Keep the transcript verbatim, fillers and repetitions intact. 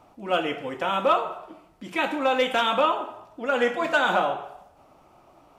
ou là l'épaule est en bas, puis quand ou là est en bas, ou là l'épaule est en haut.